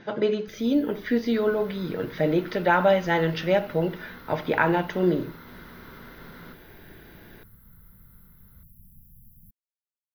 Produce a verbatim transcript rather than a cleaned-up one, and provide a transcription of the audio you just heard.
Medizin und Physiologie und verlegte dabei seinen Schwerpunkt auf die Anatomie.